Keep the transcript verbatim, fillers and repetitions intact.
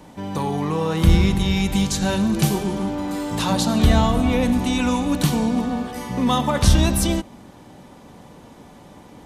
抖落一地的尘土，踏上遥远的路途，满怀痴情。